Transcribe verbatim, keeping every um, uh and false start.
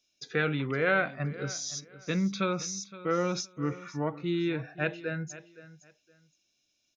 fairly rare and is interspersed with rocky headlands